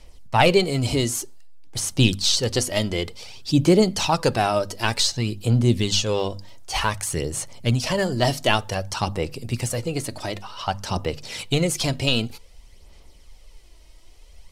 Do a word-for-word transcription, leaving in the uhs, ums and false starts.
Biden, in his speech that just ended, he didn't talk about actually individual taxes, and he kind of left out that topic because I think it's a quite hot topic. In his campaign,